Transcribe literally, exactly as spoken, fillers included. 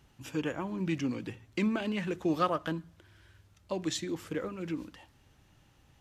فرعون بجنوده، إما أن يهلكوا غرقا أو بسيوف فرعون وجنوده.